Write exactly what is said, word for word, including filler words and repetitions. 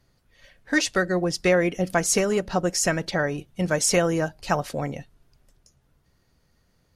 Hirschberger was buried at Visalia Public Cemetery in Visalia, California.